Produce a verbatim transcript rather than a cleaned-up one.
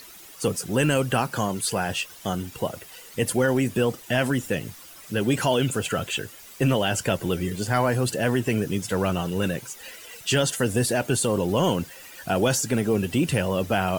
So it's linode.com slash unplug. It's where we've built everything that we call infrastructure in the last couple of years. It's how I host everything that needs to run on Linux. Just for this episode alone, uh, Wes is going to go into detail about